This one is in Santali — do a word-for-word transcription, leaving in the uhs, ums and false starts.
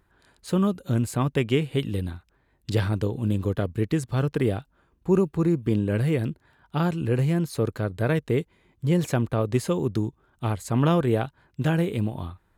ᱥᱚᱱᱚᱫ ᱟᱹᱱ ᱥᱟᱣᱛᱮᱜᱮ ᱦᱮᱡ ᱞᱮᱱᱟ, ᱡᱟᱦᱟᱸ ᱫᱚ ᱩᱱᱤ ᱜᱚᱴᱟ ᱵᱨᱤᱴᱤᱥ ᱵᱷᱟᱨᱚᱛ ᱨᱮᱭᱟᱜ ᱯᱩᱨᱟᱹᱯᱩᱨᱤ ᱵᱤᱱ ᱞᱟᱹᱲᱦᱟᱹᱭᱟᱱ ᱟᱨ ᱞᱟᱹᱲᱦᱟᱹᱭᱟᱱ ᱥᱚᱨᱠᱟᱨ ᱫᱟᱨᱟᱭᱛᱮ ᱧᱮᱞᱥᱟᱢᱴᱟᱣ, ᱫᱤᱥᱟᱹᱩᱫᱩᱜ ᱟᱨ ᱥᱟᱢᱲᱟᱣ ᱨᱮᱭᱟᱜ ᱫᱟᱲᱮᱭ ᱮᱢᱚᱜᱼᱟ ᱾